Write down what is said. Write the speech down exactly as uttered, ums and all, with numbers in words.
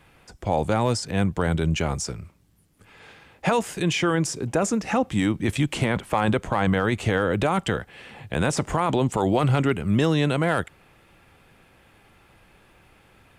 Paul Vallis and Brandon Johnson. Health insurance doesn't help you if you can't find a primary care doctor, and that's a problem for one hundred million Americans.